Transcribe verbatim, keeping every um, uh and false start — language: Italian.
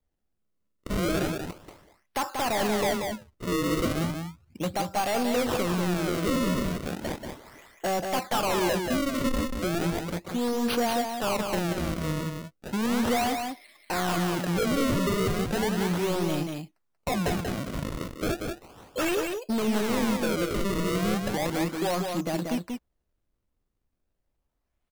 Tapparelle. Le tapparelle sono eh, tapparelle. Chiuse, chiuse, um, televisione. E nel momento che fuochi d'artificio